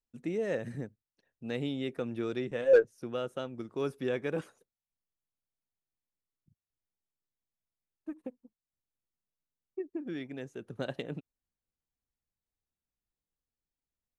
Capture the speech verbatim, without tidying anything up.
बोलती है नहीं ये कमजोरी है, सुबह शाम ग्लूकोज पिया करो। वीकनेस है तुम्हारे अंदर।